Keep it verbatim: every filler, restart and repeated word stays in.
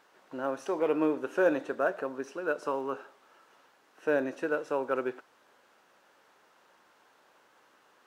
Now we've still got to move the furniture back, obviously, that's all the furniture, that's all got to be